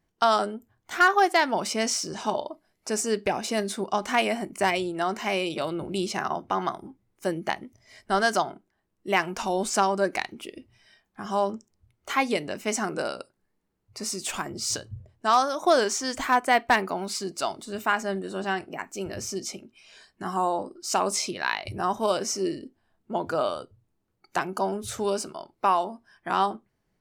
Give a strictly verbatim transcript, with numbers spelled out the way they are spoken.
嗯，他会在某些时候就是表现出哦，他也很在意，然后他也有努力想要帮忙分担，然后那种两头烧的感觉，然后他演得非常的就是传神，然后或者是他在办公室中就是发生比如说像雅静的事情，然后烧起来，然后或者是某个党工出了什么包，然后